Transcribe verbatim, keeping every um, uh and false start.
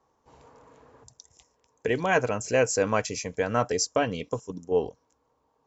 прямая трансляция матча чемпионата испании по футболу